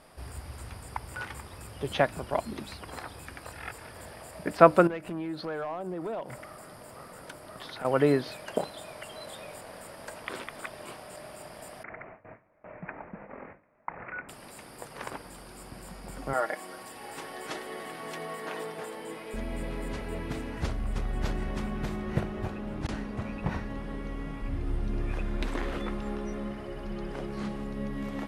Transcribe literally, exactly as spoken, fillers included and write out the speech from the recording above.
to check for problems. If it's something they can use later on, they will. That's how it is. Alright.